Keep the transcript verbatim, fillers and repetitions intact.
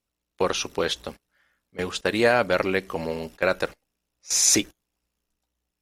por supuesto. me gustaría verle como un cráter. sí.